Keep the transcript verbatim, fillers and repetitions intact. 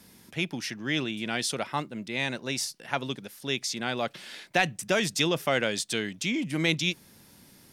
People should really, you know, sort of hunt them down, at least have a look at the flicks, you know, like that, those Dilla photos, dude. Do you, I mean, do you...